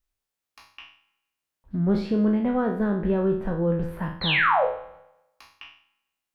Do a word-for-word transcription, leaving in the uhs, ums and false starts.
Mũciĩ mũnene wa Zambia wĩtagwo Lusaka.